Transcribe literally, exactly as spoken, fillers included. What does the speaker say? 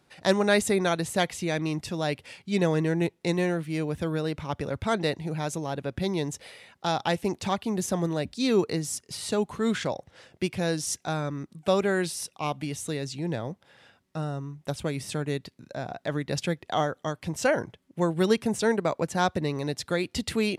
And when I say not as sexy, I mean to like, you know, in an interview with a really popular pundit who has a lot of opinions, uh, I think talking to someone like you is so crucial because um, voters, obviously, as you know, um, that's why you started uh, Every District, are, are concerned. We're really concerned about what's happening, and it's great to tweet